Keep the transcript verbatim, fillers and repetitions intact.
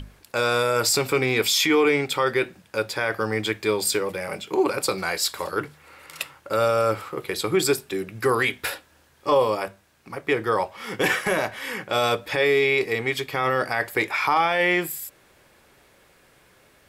Uh, Symphony of Shielding. Target attack or magic deals zero damage. Oh, that's a nice card. Uh, okay, so who's this dude? Gareep. Oh, I might be a girl. uh, pay a magic counter. Activate Hive.